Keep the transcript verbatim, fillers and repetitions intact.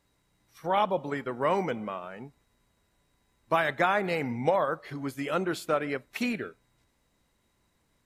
probably the Roman mind, by a guy named Mark, who was the understudy of Peter.